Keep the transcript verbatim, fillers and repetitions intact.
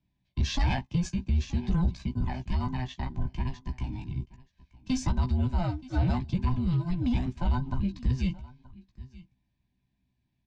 és sajátkészítésű drótfigurák eladásában kerestek engedik. Kiszabadulva, hamar kiderül, hogy milyen falakba ütközik.